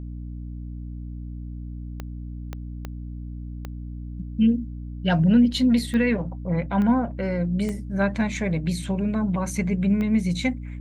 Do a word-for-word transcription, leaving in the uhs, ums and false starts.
Hı. Ya bunun için bir süre yok. Ee, ama e, biz zaten şöyle bir sorundan bahsedebilmemiz için